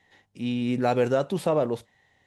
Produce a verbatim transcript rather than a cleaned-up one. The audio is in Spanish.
Y la verdad usaba los